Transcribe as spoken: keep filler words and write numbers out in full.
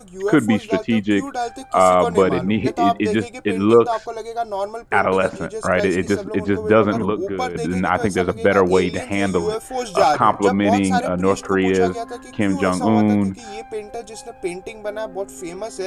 could be strategic, uh, but it need, it, it just it looks adolescent, right? It, it just it just doesn't look good, and I think there's a better way to handle it. Uh, complimenting uh, North Korea's Kim Jong-un.